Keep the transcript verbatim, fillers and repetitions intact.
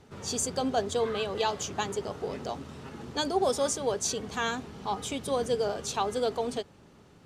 其实根本就没有要举办这个活动。那如果说是我请他哦去做这个桥这个工程。